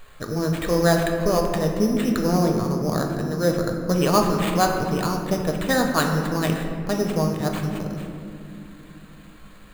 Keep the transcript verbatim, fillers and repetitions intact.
that wanted to arrest Quilp at a dingy dwelling on the wharf in the river, where he often slept with the object of terrifying his wife by his long absences.